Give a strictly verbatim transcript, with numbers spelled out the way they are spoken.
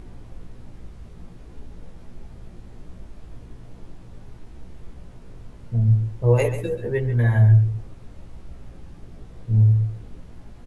مم. هو ايه الفرق بين آه، مم.